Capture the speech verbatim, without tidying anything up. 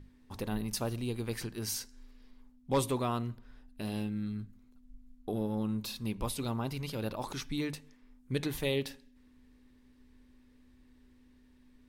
der dann in die zweite Liga gewechselt ist, Bozdogan, ähm, und, nee, Bozdogan meinte ich nicht, aber der hat auch gespielt, Mittelfeld,